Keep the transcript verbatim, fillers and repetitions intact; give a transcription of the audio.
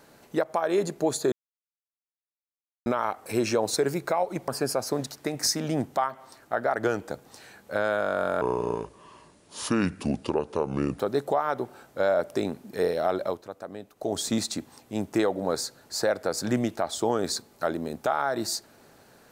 e a parede posterior na região cervical e com a sensação de que tem que se limpar a garganta. É... Feito o tratamento adequado, é, tem, é, a, o tratamento consiste em ter algumas certas limitações alimentares,